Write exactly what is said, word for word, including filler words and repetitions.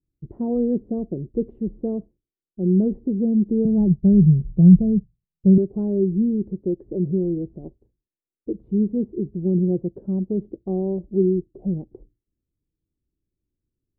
empower yourself and fix yourself, and most of them feel like burdens, don't they? They require you to fix and heal yourself. But Jesus is the one who has accomplished all we can't.